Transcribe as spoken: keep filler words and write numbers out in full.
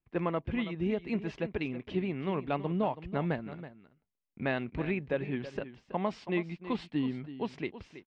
där man av prydlighet inte släpper in kvinnor bland de nakna männen. Men på Riddarhuset har man snygg kostym och slips.